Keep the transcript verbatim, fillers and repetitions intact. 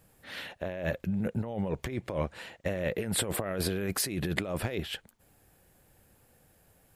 uh, n- normal people uh, insofar as it exceeded love-hate.